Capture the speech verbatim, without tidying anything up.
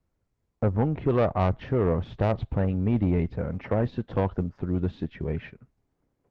Avuncular Arturo starts playing mediator and tries to talk them through the situation.